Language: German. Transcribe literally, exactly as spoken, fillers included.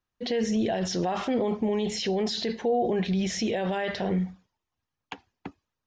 sie als Waffen- und Munitionsdepot und ließ sie erweitern.